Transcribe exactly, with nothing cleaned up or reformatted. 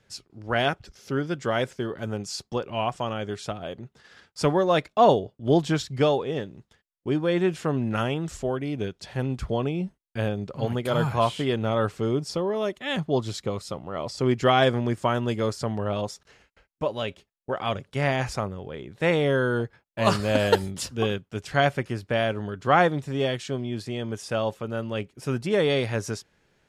wrapped through the drive-thru and then split off on either side. So we're like, oh, we'll just go in. We waited from nine forty to ten twenty and oh only got gosh. our coffee and not our food. So we're like, eh, we'll just go somewhere else. So we drive and we finally go somewhere else. But like, we're out of gas on the way there. And then the, the traffic is bad when we're driving to the actual museum itself. And then like, so the D I A has this